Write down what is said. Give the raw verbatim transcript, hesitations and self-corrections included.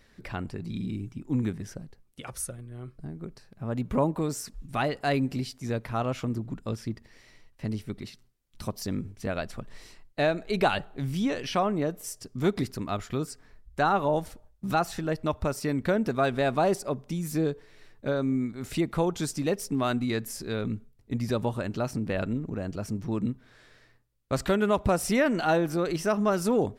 Kante, die, die Ungewissheit. Die Ups sein, ja. Na gut. Aber die Broncos, weil eigentlich dieser Kader schon so gut aussieht, fände ich wirklich trotzdem sehr reizvoll. Ähm, egal. Wir schauen jetzt wirklich zum Abschluss darauf, was vielleicht noch passieren könnte, weil wer weiß, ob diese ähm, vier Coaches die letzten waren, die jetzt ähm, in dieser Woche entlassen werden oder entlassen wurden. Was könnte noch passieren? Also, ich sag mal so,